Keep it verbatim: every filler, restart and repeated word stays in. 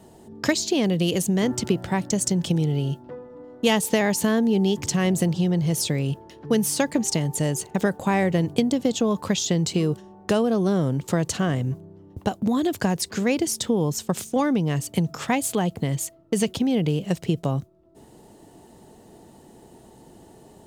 Christianity is meant to be practiced in community. Yes, there are some unique times in human history when circumstances have required an individual Christian to go it alone for a time. But one of God's greatest tools for forming us in Christ-likeness is a community of people.